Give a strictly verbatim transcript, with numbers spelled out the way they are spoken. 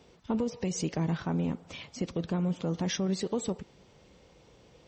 ამბობს ბესი კარახამია. სიტყვით გამოსვლელთა შორის იყო სოფლის